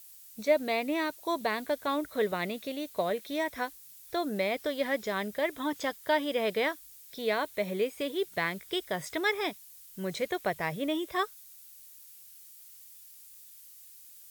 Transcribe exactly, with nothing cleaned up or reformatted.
जब मैंने आपको बैंक अकाउंट खुलवाने के लिए कॉल किया था, तो मैं तो यह जानकर भौंचक्का ही रह गया कि आप पहले से ही बैंक के कस्टमर हैं। मुझे तो पता ही नहीं था।